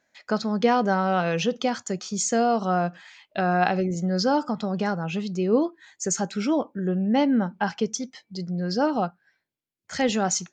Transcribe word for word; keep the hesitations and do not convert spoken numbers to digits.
Quand on regarde un, heu, jeu de cartes qui sort, heu heu, avec des dinosaures, quand on regarde un jeu vidéo, ce sera toujours le même archétype de dinosaure, très Jurassic